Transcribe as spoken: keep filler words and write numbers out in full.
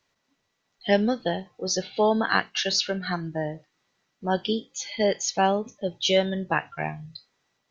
Her mother was a former actress from Hamburg, Margit Herzfeld of German background.